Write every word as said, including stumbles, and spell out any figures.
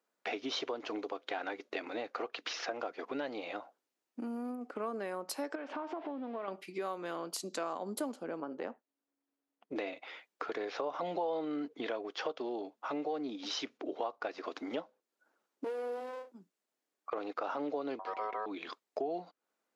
백이십 원 정도밖에 안 하기 때문에 그렇게 비싼 가격은 아니에요. 음, 그러네요. 책을 사서 보는 거랑 비교하면 진짜 엄청 저렴한데요? 네, 그래서 한 권이라고 쳐도 한 권이 이십오 화까지거든요. 그러니까 한 권을 무료로 읽고